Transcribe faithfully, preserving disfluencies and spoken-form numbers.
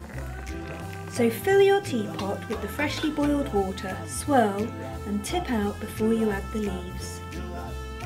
So fill your teapot with the freshly boiled water, swirl and tip out before you add the leaves.